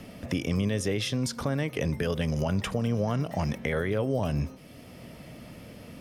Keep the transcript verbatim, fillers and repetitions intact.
the Immunizations Clinic in Building one twenty-one on Area one.